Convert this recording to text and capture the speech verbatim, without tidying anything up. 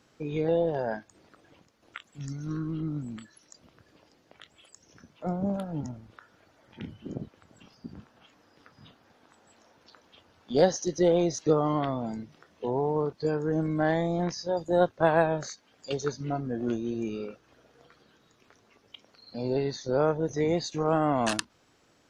Yeah. Mm. Mm. Yesterday's gone. All the remains of the past is just memory. It is love that is strong.